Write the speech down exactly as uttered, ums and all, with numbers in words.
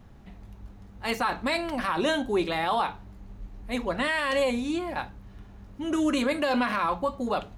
ไอสัตว์แม่งหาเรื่องกูอีกแล้วอ่ะไอหัวหน้าเนี่ยเหี้ยมึงดูดิแม่งเดินมาหาว่ากูแบบ